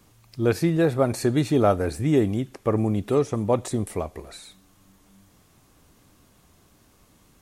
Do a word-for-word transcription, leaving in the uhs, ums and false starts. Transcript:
Les illes van ser vigilades dia i nit per monitors amb bots inflables.